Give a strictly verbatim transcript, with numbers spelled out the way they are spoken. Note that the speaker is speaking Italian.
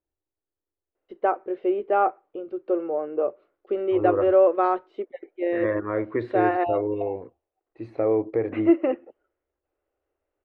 città preferita in tutto il mondo, quindi Allora, davvero vacci perché eh, ma in questo ti cioè... stavo, ti stavo per dire.